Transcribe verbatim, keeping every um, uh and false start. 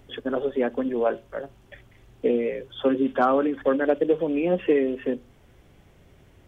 de la sociedad conyugal, ¿verdad? Eh, solicitado el informe de la telefonía, se, se